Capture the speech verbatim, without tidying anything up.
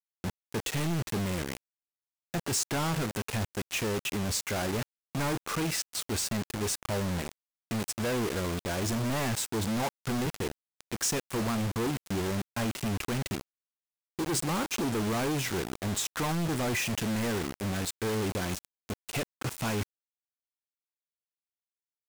Returning to Mary. At the start of the Catholic Church in Australia, no priests were sent to this colony in its very early days, and Mass was not permitted, except for one brief year in eighteen twenty. It was largely the Rosary and strong devotion to Mary in those early days that kept the faith